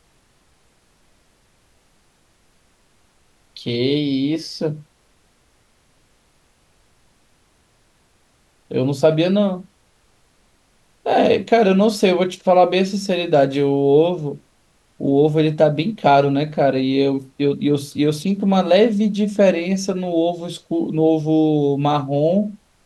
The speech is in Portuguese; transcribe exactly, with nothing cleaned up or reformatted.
Que isso? Eu não sabia, não. É, cara, eu não sei, eu vou te falar bem a sinceridade. O ovo, o ovo ele tá bem caro, né, cara? E eu, eu, eu, eu sinto uma leve diferença no ovo escuro, no ovo marrom